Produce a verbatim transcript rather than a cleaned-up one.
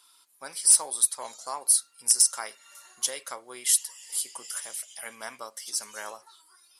When he saw the storm clouds in the sky, Jacob wished he could have remembered his umbrella.